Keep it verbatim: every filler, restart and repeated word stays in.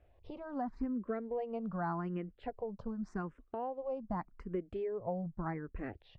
Peter left him grumbling and growling and chuckled to himself all the way back to the dear old briar patch.